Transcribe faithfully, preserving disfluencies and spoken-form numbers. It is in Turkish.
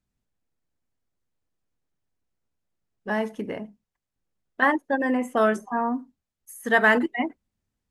Belki de. Ben sana ne sorsam? Sıra bende mi?